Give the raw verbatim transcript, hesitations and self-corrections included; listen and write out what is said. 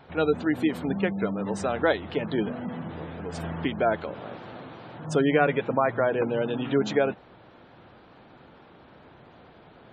another three feet from the kick drum, it'll sound great. You can't do that. It'll feedback all night. So you got to get the mic right in there, and then you do what you got to do.